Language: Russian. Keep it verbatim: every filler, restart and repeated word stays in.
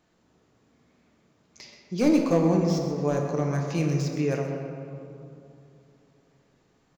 я никого не забываю кроме афины и сбера